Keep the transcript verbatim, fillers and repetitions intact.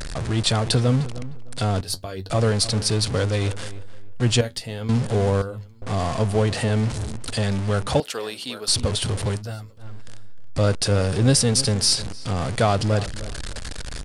uh, reach out to them, uh, despite other instances where they reject him or uh, avoid him, and where culturally he was supposed to avoid them. But uh, in this instance, uh, God led